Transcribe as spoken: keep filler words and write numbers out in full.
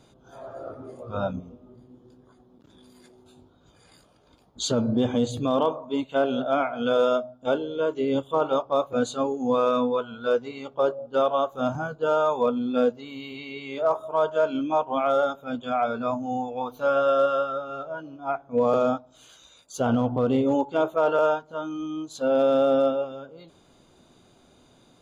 آمين. سبح اسم ربك الأعلى الذي خلق فسوى والذي قدر فهدى والذي أخرج المرعى فجعله غثاء أحوى سنقرئك فلا تنسى